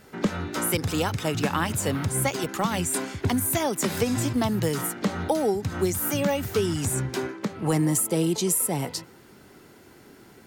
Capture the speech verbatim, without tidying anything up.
Simply upload your item, set your price, and sell to Vinted members, all with zero fees. When the stage is set,